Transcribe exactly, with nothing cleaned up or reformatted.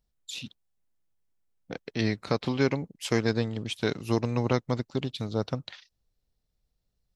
Si- E, katılıyorum. Söylediğin gibi işte zorunlu bırakmadıkları için zaten